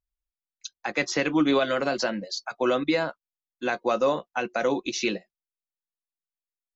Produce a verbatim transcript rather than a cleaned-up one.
Aquest cérvol viu al nord dels Andes, a Colòmbia, l'Equador, el Perú i Xile.